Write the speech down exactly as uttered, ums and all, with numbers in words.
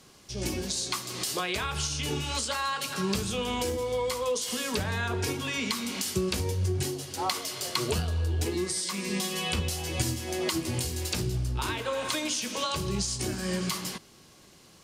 My options are decreasing mostly rapidly. Well, we'll see. I don't think she bluffed this time.